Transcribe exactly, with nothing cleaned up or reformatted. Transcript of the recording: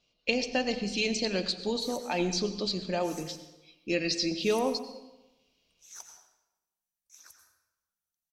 Esta deficiencia lo expuso a insultos y fraudes, y restringió